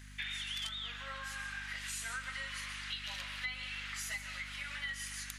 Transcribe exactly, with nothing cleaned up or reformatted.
are liberals, conservatives, people of faith, secular humanists,